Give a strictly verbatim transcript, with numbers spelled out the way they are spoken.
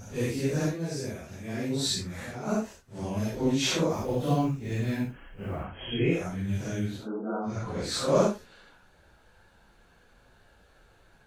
je tady mezera, tak já ji musím nechat, volné políčko a potom jeden, dva, tři, aby mě tady udělal takový schod.